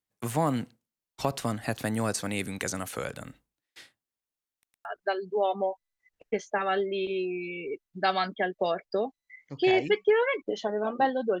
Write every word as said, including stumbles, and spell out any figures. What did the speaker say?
van hatvan hetven nyolcvan évünk ezen a földön. Dal Duomo che stava lì davanti al porto, okay. Che effettivamente aveva un bello dolce.